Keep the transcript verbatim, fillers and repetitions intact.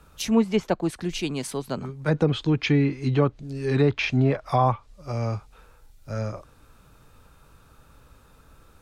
Почему здесь такое исключение создано? В этом случае идет речь не о... Э, э,